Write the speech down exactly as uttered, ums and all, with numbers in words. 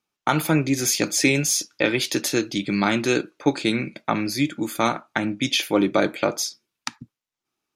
Anfang dieses Jahrzehnts errichtete die Gemeinde Pucking am Südufer einen Beachvolleyball-Platz.